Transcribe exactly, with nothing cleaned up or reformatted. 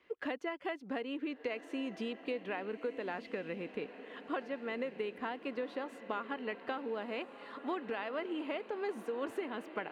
کھچا کھچ بھری ہوئی taxi jeep کے ڈرائیور کو تلاش کر رہے تھے، اور جب میں نے دیکھا کہ جو شخص باہر لٹکا ہوا ہے وہ ڈرائیور ہی ہے تو میں زور سے ہنس پڑا۔